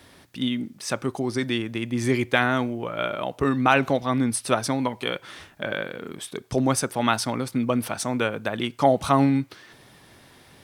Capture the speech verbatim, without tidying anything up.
Puis ça peut causer des, des, des irritants ou euh, on peut mal comprendre une situation. Donc, euh, euh, pour moi, cette formation-là, c'est une bonne façon de, d'aller comprendre